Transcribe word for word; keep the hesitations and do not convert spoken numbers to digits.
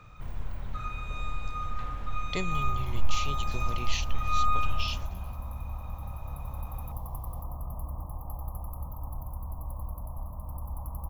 Ты мне не лечить, говоришь, что я спрашиваю.